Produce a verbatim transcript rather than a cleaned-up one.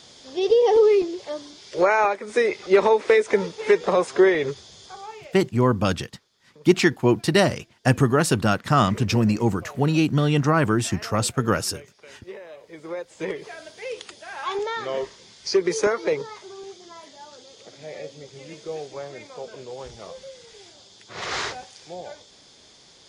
videoing. Um, wow, I can see your whole face can fit the whole screen. Fit your budget. Get your quote today at Progressive dot com to join the over twenty-eight million drivers who trust Progressive. Yeah, his wetsuit. No, should be surfing. Okay, Esme, can you go away and stop annoying her? More.